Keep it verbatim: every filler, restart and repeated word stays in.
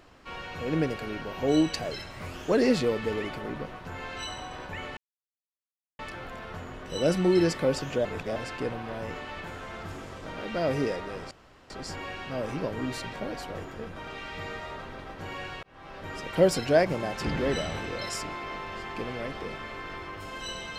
Wait a minute, Kariba. Hold tight. What is your ability, Kariba? Okay, let's move this cursor dragon, guys. Get him right. Right about here, I guess. Just, no, he gonna lose some points right there. So cursor dragon not too great out here, I see. So get him right there.